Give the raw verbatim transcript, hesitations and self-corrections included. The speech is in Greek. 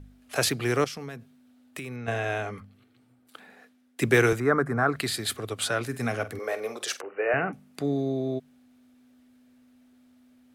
θα συμπληρώσουμε την, ε, την περιοδεία με την άλκηση της Πρωτοψάλτη, την αγαπημένη μου, τη σπουδαία, που